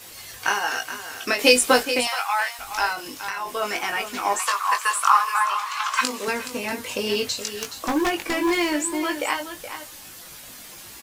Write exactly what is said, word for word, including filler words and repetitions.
uh, my Facebook fan art um, album, and I can also put this on my Tumblr fan page. Oh my goodness, look at, look at